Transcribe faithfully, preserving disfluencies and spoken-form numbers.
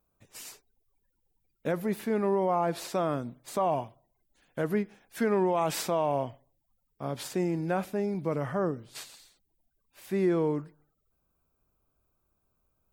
Every funeral I've son, saw, every funeral I saw, I've seen nothing but a hearse filled